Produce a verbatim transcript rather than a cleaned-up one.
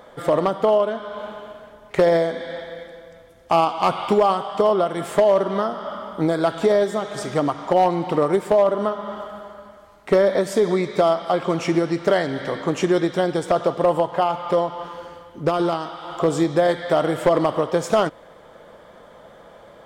riformatore che ha attuato la riforma nella Chiesa, che si chiama Controriforma, che è seguita al Concilio di Trento. Il Concilio di Trento è stato provocato dalla cosiddetta riforma protestante.